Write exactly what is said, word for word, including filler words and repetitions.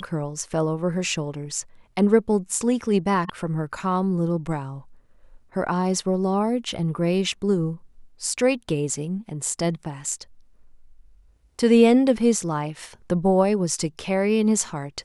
curls fell over her shoulders and rippled sleekly back from her calm little brow. Her eyes were large and grayish-blue, straight-gazing and steadfast. To the end of his life, the boy was to carry in his heart